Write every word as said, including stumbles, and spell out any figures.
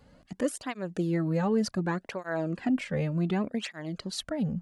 At this time of the year, we always go back to our own country and we don't return until spring.